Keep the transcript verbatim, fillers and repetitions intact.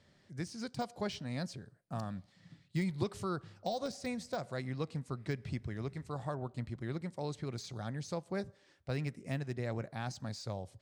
This is a tough question to answer. Um, you look for all the same stuff, right? You're looking for good people. You're looking for hardworking people. You're looking for all those people to surround yourself with. But I think at the end of the day, I would ask myself,